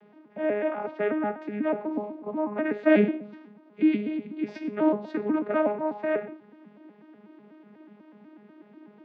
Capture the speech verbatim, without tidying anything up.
Eh, alternativa como, como merecéis. Y, y si no, seguro que la vamos a hacer.